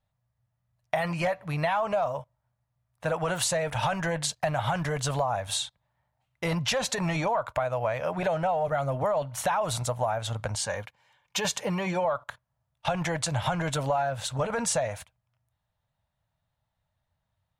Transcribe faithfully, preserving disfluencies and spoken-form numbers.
And yet we now know that it would have saved hundreds and hundreds of lives. In just in New York, by the way, we don't know around the world, thousands of lives would have been saved. Just in New York, hundreds and hundreds of lives would have been saved.